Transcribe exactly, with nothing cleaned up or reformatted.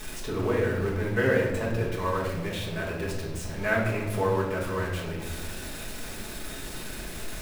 to the waiter, who had been very attentive to our recognition at a distance, and now came forward deferentially.